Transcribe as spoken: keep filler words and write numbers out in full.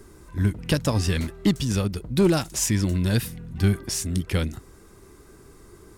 le quatorzième épisode de la saison neuf de Sneak On.